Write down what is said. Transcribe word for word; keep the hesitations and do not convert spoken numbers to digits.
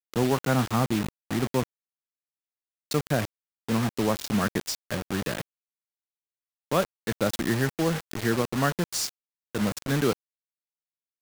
Go work on a hobby. Read a book. It's okay. You don't have to watch the markets every day. But if that's what you're here for, to hear about the markets, then let's get into it.